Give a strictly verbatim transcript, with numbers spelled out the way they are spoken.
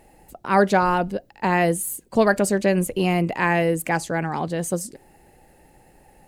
Our job as colorectal surgeons and as gastroenterologists,